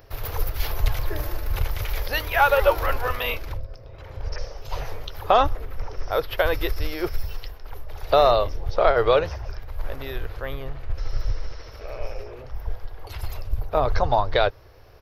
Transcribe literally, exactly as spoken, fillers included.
Zenyatta, don't run from me! Huh? I was trying to get to you. Oh, sorry, buddy. I needed a friend. Oh, come on, God.